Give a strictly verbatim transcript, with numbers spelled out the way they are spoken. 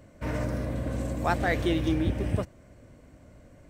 Quatro arqueiros de mim, tudo